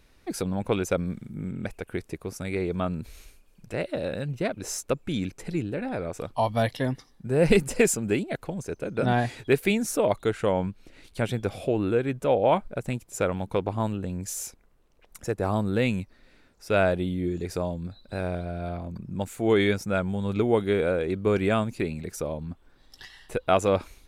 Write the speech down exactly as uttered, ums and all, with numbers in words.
liksom när man kollar så här Metacritic och såna grejer, men det är en jävligt stabil thriller det här alltså. Ja, verkligen. Det är, det är, som, det är inga konstigheter. Den, Nej. Det finns saker som kanske inte håller idag. Jag tänkte så här, om man kollar på handlings sätt i handling, så är det ju liksom eh, man får ju en sån där monolog eh, i början kring liksom t- alltså